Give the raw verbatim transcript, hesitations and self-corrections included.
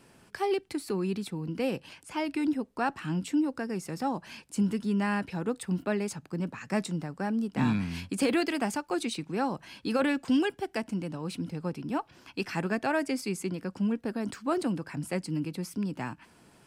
유칼립투스 오일이 좋은데 살균 효과, 방충 효과가 있어서 진드기나 벼룩, 좀벌레 접근을 막아준다고 합니다. 음. 이 재료들을 다 섞어주시고요. 이거를 국물팩 같은 데 넣으시면 되거든요. 이 가루가 떨어질 수 있으니까 국물팩을 한 두 번 정도 감싸주는 게 좋습니다.